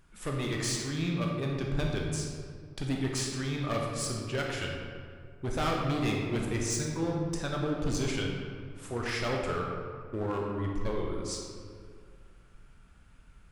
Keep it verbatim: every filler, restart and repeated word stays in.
From the extreme of independence to the extreme of subjection, without meeting with a single tenable position for shelter or repose.